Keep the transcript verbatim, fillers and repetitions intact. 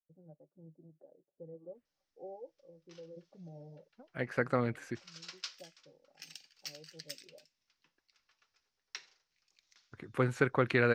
es una reacción química del cerebro, o, o si lo ves como, Exactamente, como, sí. como un vistazo a, a esa realidad. Ok, pueden ser cualquiera de